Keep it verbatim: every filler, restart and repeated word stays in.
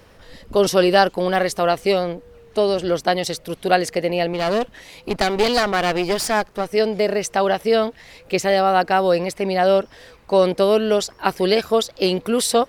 consolidar con una restauración todos los daños estructurales que tenía el mirador, y también la maravillosa actuación de restauración que se ha llevado a cabo en este mirador con todos los azulejos e incluso